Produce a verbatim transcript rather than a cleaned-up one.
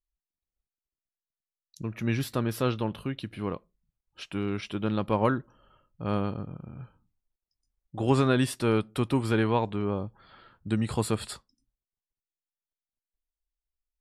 Donc tu mets juste un message dans le truc et puis voilà. Je te, je te donne la parole. Euh... Gros analyste euh, Toto, vous allez voir, de, euh, de Microsoft.